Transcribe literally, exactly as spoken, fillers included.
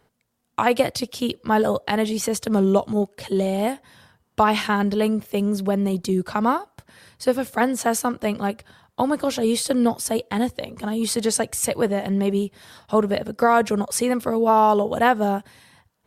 I get to keep my little energy system a lot more clear by handling things when they do come up. So if a friend says something like, oh my gosh, I used to not say anything and I used to just like sit with it and maybe hold a bit of a grudge or not see them for a while or whatever.